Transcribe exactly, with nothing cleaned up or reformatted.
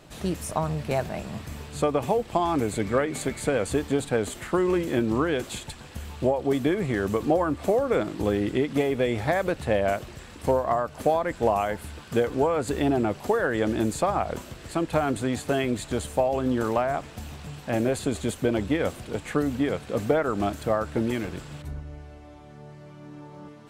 keeps on giving. So the whole pond is a great success. It just has truly enriched what we do here, but more importantly, it gave a habitat for our aquatic life that was in an aquarium inside. Sometimes these things just fall in your lap, and this has just been a gift, a true gift, a betterment to our community.